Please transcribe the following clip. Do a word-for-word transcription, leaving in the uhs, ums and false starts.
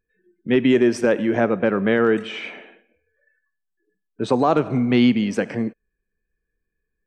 Maybe it is that you have a better marriage. There's a lot of maybes that can